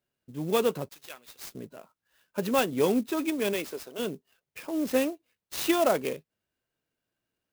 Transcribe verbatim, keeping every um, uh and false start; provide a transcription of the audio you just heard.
누구와도 다투지 않으셨습니다. 하지만 영적인 면에 있어서는 평생 치열하게